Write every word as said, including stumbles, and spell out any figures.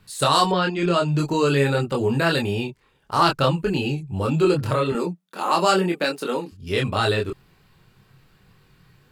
సామాన్యులు అందుకోలేనంత ఉండాలని ఆ కంపెనీ మందుల ధరలను కావాలని పెంచడం ఏం బాలేదు.